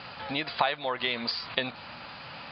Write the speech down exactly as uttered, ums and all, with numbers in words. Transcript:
Need five more games in